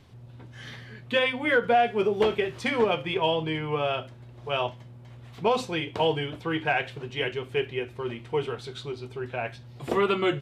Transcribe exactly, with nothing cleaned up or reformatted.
Okay, we are back with a look at two of the all-new, uh, well, mostly all-new three-packs for the G I Joe fiftieth for the Toys R Us exclusive three-packs. For the